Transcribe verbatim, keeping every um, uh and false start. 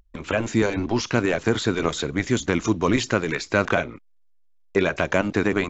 en Francia en busca de hacerse de los servicios del futbolista del Stade Cannes. El atacante de